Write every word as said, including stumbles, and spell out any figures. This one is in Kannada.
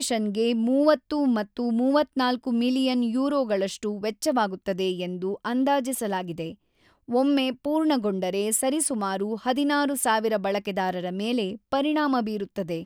ಆಪರೇಷನ್‌ಗೆ ಮೂವತ್ತು ಮತ್ತು ಮೂವತ್ತ್ನಾಲ್ಕು ಮಿಲಿಯನ್ ಯುರೋಗಳಷ್ಟು ವೆಚ್ಚವಾಗುತ್ತದೆ ಎಂದು ಅಂದಾಜಿಸಲಾಗಿದೆ, ಒಮ್ಮೆ ಪೂರ್ಣಗೊಂಡರೆ ಸರಿಸುಮಾರು ಹದಿನಾರು ಸಾವಿರ ಬಳಕೆದಾರರ ಮೇಲೆ ಪರಿಣಾಮ ಬೀರುತ್ತದೆ.